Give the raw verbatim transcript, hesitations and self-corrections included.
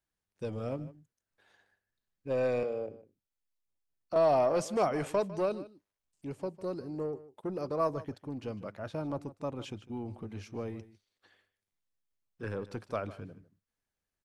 تمام. آه, آه اسمع، يفضل يفضل إنه كل أغراضك تكون جنبك عشان ما تضطرش تقوم كل شوي آه، وتقطع الفيلم.